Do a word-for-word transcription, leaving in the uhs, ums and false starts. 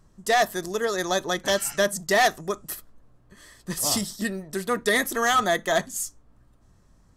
Death. It literally, like, like that's that's death. What? That's, oh. you, you, there's no dancing around that, guys.